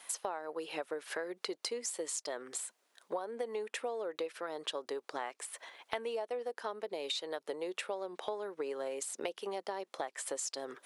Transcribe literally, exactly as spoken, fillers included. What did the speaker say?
Thus far, we have referred to two systems, one the neutral or differential duplex, and the other the combination of the neutral and polar relays, making a diplex system.